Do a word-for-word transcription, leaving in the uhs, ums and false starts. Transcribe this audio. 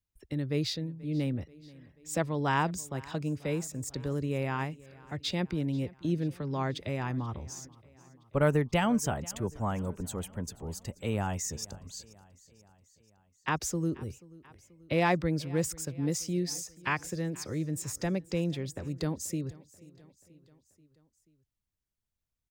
innovation, you name it. Several labs, like Hugging Face and Stability A I, are championing it even for large A I models. But are there downsides to applying open-source principles to A I systems? Absolutely. A I brings risks of misuse, accidents, or even systemic dangers that we don't see with